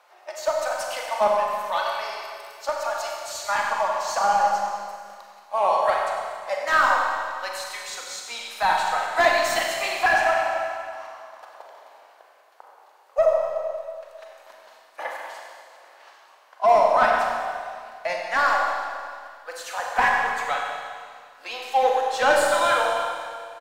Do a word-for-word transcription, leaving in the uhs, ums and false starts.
and sometimes kick him up in front of me, sometimes even smack him on the sides. All right, and now let's do some speedy fast running. Ready, set, speedy fast running. Woo! Very fast. All right, and now let's try backwards running. Lean forward just a little.